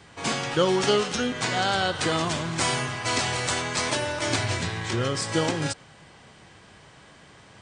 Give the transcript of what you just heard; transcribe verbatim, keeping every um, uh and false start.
Know the route I've gone. Just don't